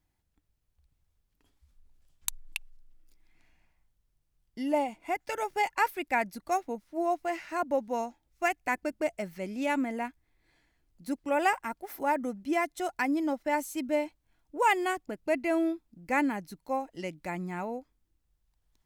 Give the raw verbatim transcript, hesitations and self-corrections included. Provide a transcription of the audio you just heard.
Le ɣetoɖoƒe Afrika dukɔ ƒoƒuwo ƒe habɔbɔ ƒe takpekpe evelia me la, Dukplɔla Akufo Addo bia tso anyinɔƒea si be woana kpekpeɖeŋu Ghana dukɔ le ganyawo.